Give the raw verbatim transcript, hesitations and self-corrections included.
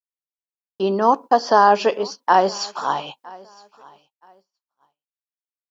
Die Nordpassage ist eisfrei.